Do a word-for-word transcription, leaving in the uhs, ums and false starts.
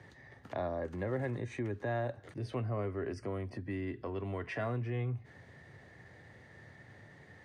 Uh, I've never had an issue with that. This one, however, is going to be a little more challenging.